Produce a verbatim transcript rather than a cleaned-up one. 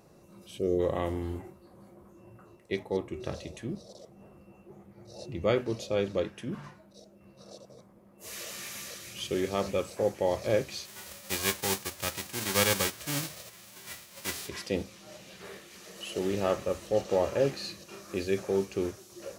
So um equal to thirty-two. Divide both sides by two. So you have that four power x is equal to thirty-two divided by two is sixteen. So we have that four power x is equal to